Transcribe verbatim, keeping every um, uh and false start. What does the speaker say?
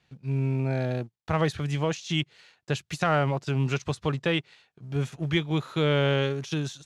Prawa i Sprawiedliwości, też pisałem o tym w Rzeczpospolitej, w ubiegłych, czy